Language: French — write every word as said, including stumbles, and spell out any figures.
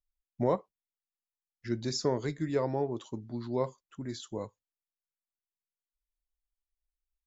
Moi ? Je descends régulièrement votre bougeoir tous les soirs.